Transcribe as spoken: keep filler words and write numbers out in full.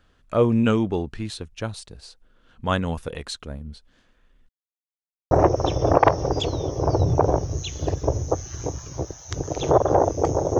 "O noble piece of justice," mine author exclaims.